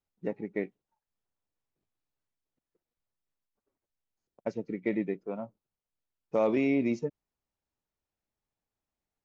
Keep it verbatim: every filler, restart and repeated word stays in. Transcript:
या क्रिकेट? अच्छा, क्रिकेट ही देखते हो ना? तो अभी रिसेंट